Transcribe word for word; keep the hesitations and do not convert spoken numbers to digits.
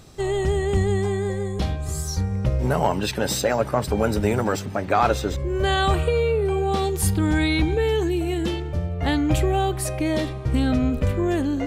No, I'm just going to sail across the winds of the universe with my goddesses. Now he wants three million, and drugs get him thrilling.